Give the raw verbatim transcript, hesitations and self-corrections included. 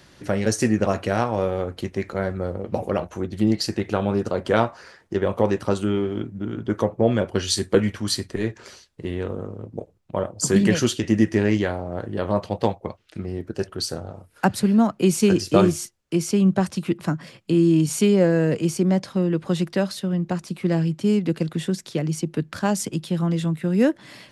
Enfin, il restait des dracars euh, qui étaient quand même. Euh, bon, voilà, on pouvait deviner que c'était clairement des dracars. Il y avait encore des traces de, de, de campement, mais après, je sais pas du tout où c'était. Et euh, bon, voilà, c'est Oui, quelque mais chose qui était déterré il y a, il y a vingt trente ans, quoi. Mais peut-être que ça absolument. Et a c'est et, disparu. c- et c'est une particule, enfin, et c'est euh, et c'est mettre le projecteur sur une particularité de quelque chose qui a laissé peu de traces et qui rend les gens curieux.